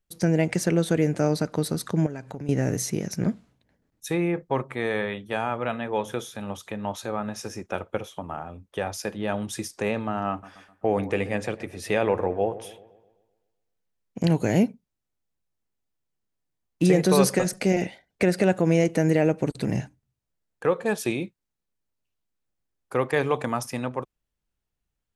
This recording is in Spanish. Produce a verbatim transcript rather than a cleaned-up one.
tendrían que ser los orientados a cosas como la comida, decías, ¿no? Sí, porque ya habrá negocios en los que no se va a necesitar personal, ya sería un sistema o inteligencia artificial o robots. Ok. ¿Y Sí, todo entonces crees está. que crees que la comida ahí tendría la oportunidad? Creo que sí, creo que es lo que más tiene oportunidad.